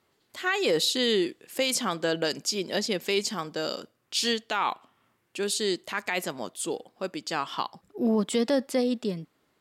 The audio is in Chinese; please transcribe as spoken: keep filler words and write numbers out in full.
他也是非常的冷静，而且非常的知道就是他该怎么做会比较好。我觉得这一点